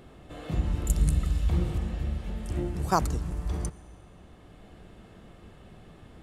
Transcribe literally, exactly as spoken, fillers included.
Puchaty.